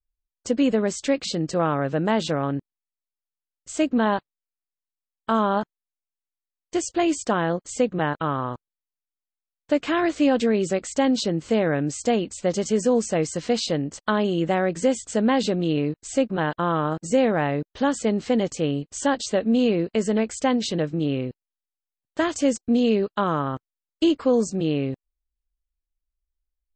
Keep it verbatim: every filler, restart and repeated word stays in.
to be the restriction to R of a measure on sigma R display style sigma R. The Carathéodory's extension theorem states that it is also sufficient, that is there exists a measure mu sigma R zero plus infinity such that mu is an extension of mu. That is mu R equals mu.